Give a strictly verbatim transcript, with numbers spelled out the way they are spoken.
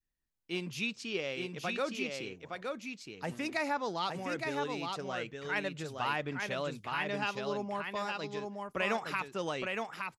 In G T A, in if G T A, I go G T A, if I go G T A, I think I have a lot more ability to like kind of just vibe and chill and kind of have a little more fun, like just, but I don't have to like, but I don't have